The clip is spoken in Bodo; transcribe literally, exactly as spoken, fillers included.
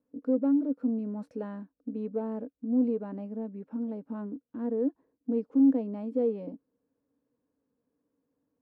गोबां रोखोमनि मस्ला, बिबार, मुलि बानायग्रा बिफां-लाइफां आरो मैखुन गायनाय जायो।